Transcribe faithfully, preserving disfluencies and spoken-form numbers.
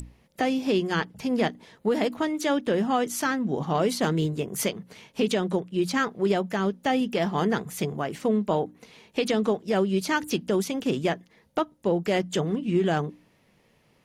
低氣壓聽日會喺昆州對開珊瑚海上面形成，氣象局預測會有較低嘅可能成為風暴。氣象局又預測直到星期日北部嘅總雨量